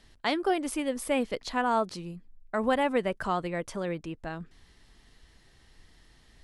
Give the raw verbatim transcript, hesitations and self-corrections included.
I am going to see them safe at Charalji, or whatever they call the artillery depot.